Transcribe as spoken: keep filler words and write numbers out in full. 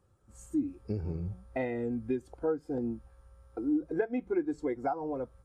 see. Mm-hmm. And this person, let me put it this way, because I don't want to